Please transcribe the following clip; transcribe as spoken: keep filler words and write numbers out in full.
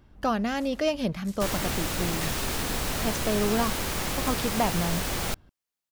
ก่อนหน้านี้ก็ยังเห็นทำตัวปกติดีแต่ไปรู้ล่ะว่าเขาคิดแบบนั้น